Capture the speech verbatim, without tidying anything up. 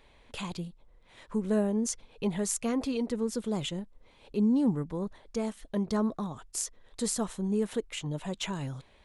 Caddy, who learns, in her scanty intervals of leisure, innumerable deaf and dumb arts to soften the affliction of her child.